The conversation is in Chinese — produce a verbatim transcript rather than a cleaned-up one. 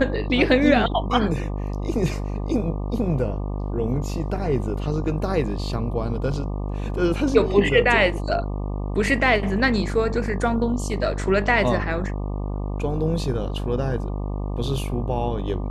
离很远好吗？硬硬硬的容器袋子，它是跟袋子相关的，但是但是它是有不是袋子的，不是袋子。那你说就是装东西的，除了袋子还有什么？装东西的除了袋子，不是书包也。